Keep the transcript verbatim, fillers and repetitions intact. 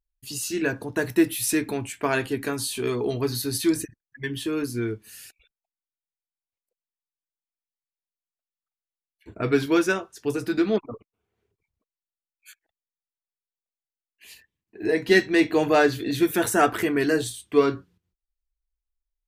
difficile à contacter, tu sais, quand tu parles à quelqu'un sur, en réseaux sociaux, c'est la même chose. euh. Ah bah je vois ça, c'est pour ça que je te demande. T'inquiète mec, on va, je vais, je vais faire ça après, mais là je dois